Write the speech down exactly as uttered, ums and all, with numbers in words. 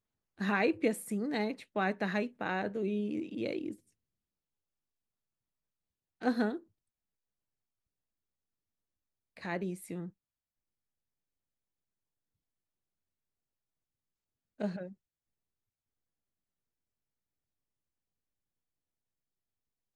hype assim, né? Tipo, ai, tá hypado e, e é isso. Aham, caríssimo. Aham.